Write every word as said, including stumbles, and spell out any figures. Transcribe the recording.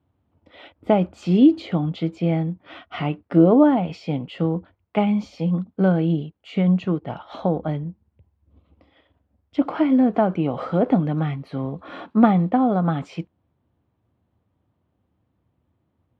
在极穷之间，还格外显出甘心乐意捐助的厚恩。这快乐到底有何等的满足，满到了马其